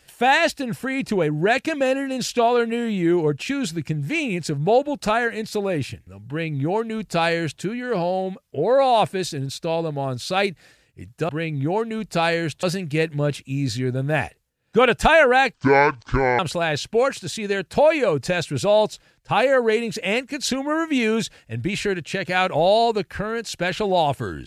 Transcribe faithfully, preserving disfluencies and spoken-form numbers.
Fast and free to a recommended installer near you, or choose the convenience of mobile tire installation. They'll bring your new tires to your home or office and install them on site. It does bring your new tires. Doesn't get much easier than that. Go to Tire Rack dot com slash sports to see their Toyo test results, tire ratings, and consumer reviews, and be sure to check out all the current special offers.